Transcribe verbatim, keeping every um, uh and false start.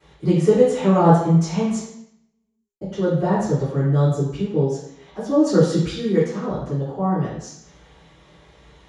It exhibits Herod's intense intellectual advancement of her nuns and pupils, as well as her superior talent and acquirements.